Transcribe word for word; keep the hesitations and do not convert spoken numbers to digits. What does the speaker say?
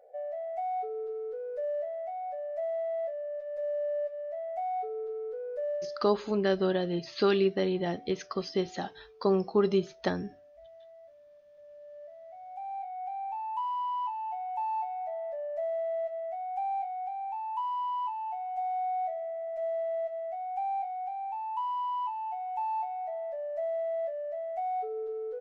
Es cofundadora de Solidaridad Escocesa con Kurdistán.